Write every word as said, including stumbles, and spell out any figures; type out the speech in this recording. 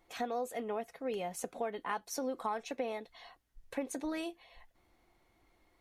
Kennels in North Korea supported absolute contraband, principally